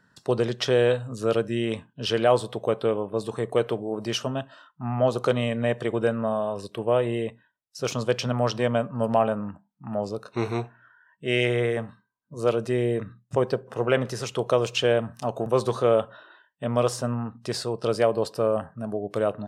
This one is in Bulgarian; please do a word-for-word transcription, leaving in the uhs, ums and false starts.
сподели, че заради желязото, което е във въздуха и което го вдишваме, мозъка ни не е пригоден за това и всъщност вече не може да имаме нормален мозък. Mm-hmm. И заради твоите проблеми ти също оказваш, че ако въздуха е мръсен, ти се отразява доста неблагоприятно.